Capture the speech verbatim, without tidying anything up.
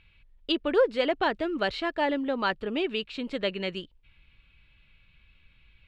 ఇప్పుడు జలపాతం వర్షాకాలంలో మాత్రమే వీక్షించదగినది.